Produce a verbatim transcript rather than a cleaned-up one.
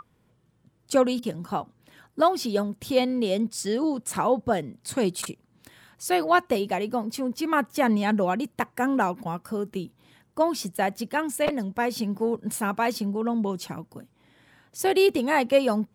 就你幸福，拢是用天然植物草本萃取。所以我第一甲你讲，像即马遮尔热，你逐工流汗烤地，讲实在，一工洗两摆身躯、三摆身躯拢无超过。所以你一定要加用